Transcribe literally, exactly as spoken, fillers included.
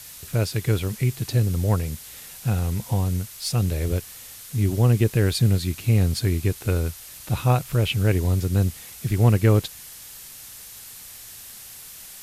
Fest, it goes from eight to ten in the morning um, on Sunday, but you want to get there as soon as you can so you get the, the hot, fresh, and ready ones. And then if you want to go to